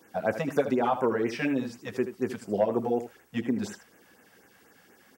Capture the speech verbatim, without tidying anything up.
I think that the operation is, if it if it's loggable, you can just